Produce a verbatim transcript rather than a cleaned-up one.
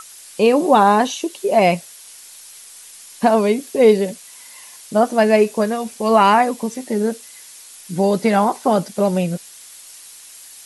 Eu acho que é. Talvez seja. Nossa, mas aí quando eu for lá, eu com certeza vou tirar uma foto, pelo menos.